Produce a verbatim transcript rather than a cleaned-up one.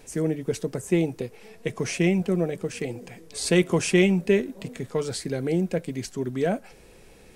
l'azione di questo paziente è cosciente o non è cosciente. Se è cosciente, di che cosa si lamenta, che disturbi ha,